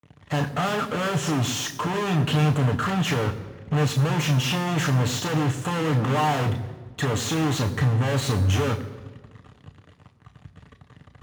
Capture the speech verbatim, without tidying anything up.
An unearthly scream came from the creature, and its motion changed from a steady forward glide to a series of convulsive jerks.